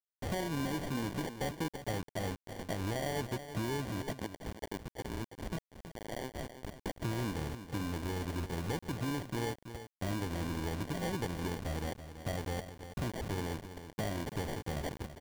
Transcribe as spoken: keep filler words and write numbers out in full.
culmination of this effort as, as a law of this world and in the world of the both the Jewish law and the Roman law, because everybody knew about it as a principle of